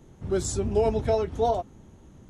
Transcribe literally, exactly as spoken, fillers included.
with some normal colored cloth.